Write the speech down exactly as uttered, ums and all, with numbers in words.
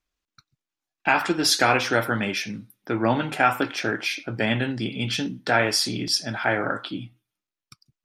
After the Scottish Reformation, the Roman Catholic Church abandoned the ancient diocese and hierarchy.